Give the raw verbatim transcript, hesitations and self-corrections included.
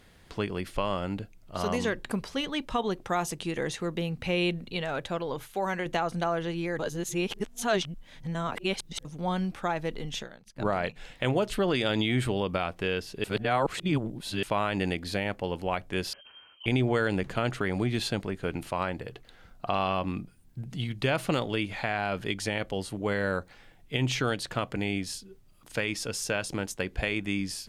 completely fund. So um, these are completely public prosecutors who are being paid, you know, a total of four hundred thousand dollars a year, not one private insurance company. Right. And what's really unusual about this, if you find an example of like this anywhere in the country, and we just simply couldn't find it. Um, you definitely have examples where insurance companies face assessments. They pay these